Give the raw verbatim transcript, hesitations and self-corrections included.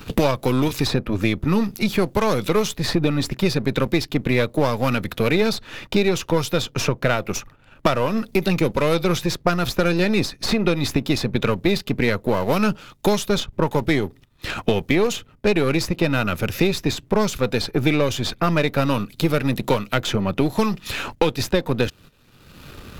που ακολούθησε του δείπνου είχε ο πρόεδρος της Συντονιστικής Επιτροπής Κυπριακού Αγώνα Βικτωρίας, κύριος Κώστας Σοκράτους. Παρόν ήταν και ο πρόεδρος της Παναυστραλιανής Συντονιστικής Επιτροπής Κυπριακού Αγώνα, Κώστας Προκοπίου, ο οποίος περιορίστηκε να αναφερθεί στις πρόσφατες δηλώσεις Αμερικανών κυβερνητικών αξιωματούχων ότι στέκονται